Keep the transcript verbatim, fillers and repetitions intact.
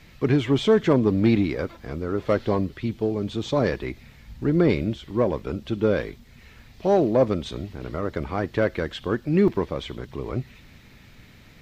But his research on the media and their effect on people and society remains relevant today. Paul Levinson, an American high-tech expert, knew Professor McLuhan.